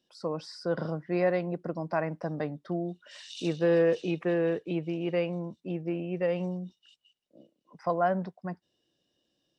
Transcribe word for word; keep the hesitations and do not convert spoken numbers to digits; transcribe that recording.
pessoas se reverem e perguntarem também tu e de, e de, e de, irem, e de irem falando como é que